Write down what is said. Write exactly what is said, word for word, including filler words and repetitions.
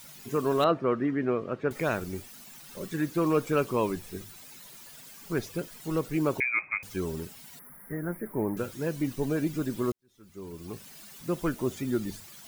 un giorno o l'altro arrivino a cercarmi. Oggi ritorno a Cerakovice. Questa fu la prima conversazione e la seconda l'ebbi il pomeriggio di quello stesso giorno, dopo il consiglio di Stato.